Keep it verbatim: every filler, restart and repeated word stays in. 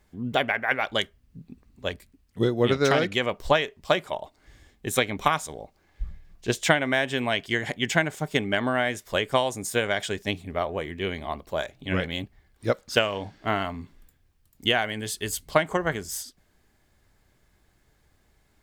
like, like, wait, what are they trying like? to give a play play call? It's like impossible. Just trying to imagine like you're you're trying to fucking memorize play calls instead of actually thinking about what you're doing on the play. You know right. what I mean? Yep. So, um, yeah, I mean, this it's playing quarterback is.